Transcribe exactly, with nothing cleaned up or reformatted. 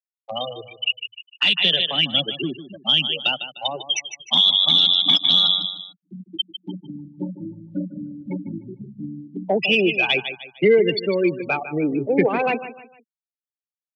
Oh, I better find another goose to mind about the forest. Okay, guys, here are the stories about me. Oh, I like